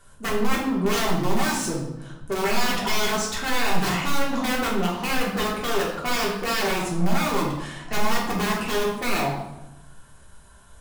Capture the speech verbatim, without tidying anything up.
The wooden grill glistened. The large eyes turned. The hand holding the hard bouquet of cold flowers moved and let the bouquet fall.